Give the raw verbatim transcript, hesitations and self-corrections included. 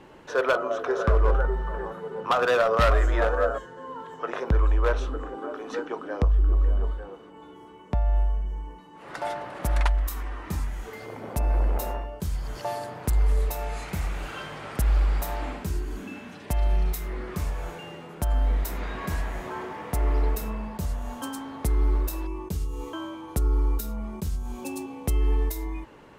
Ser la luz que es color, madre dadora de vida, origen del universo, principio creador.